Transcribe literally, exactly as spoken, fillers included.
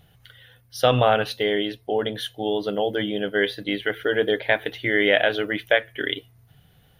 Some monasteries, boarding schools, and older universities refer to their cafeteria as a refectory.